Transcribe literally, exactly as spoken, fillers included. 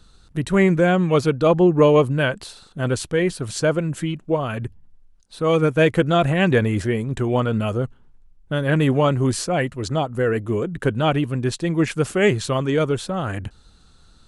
Between them was a double row of nets, and a space of seven feet wide, so that they could not hand anything to one another, and any one whose sight was not very good could not even distinguish the face on the other side.